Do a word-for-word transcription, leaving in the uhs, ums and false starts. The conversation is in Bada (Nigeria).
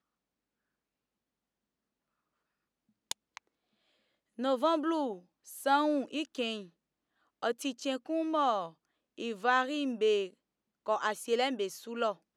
Novembro são e quem o ti tchê kumbo e vari mbe ko asiele mbe sulo.